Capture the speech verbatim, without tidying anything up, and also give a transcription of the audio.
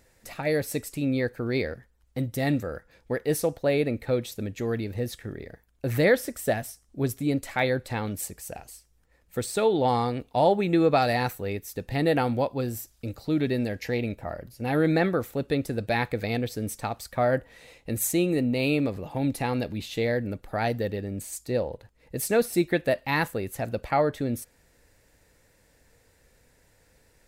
entire sixteen-year career in Denver, where Issel played and coached the majority of his career. Their success was the entire town's success. For so long, all we knew about athletes depended on what was included in their trading cards. And I remember flipping to the back of Anderson's Topps card and seeing the name of the hometown that we shared and the pride that it instilled. It's no secret that athletes have the power to instill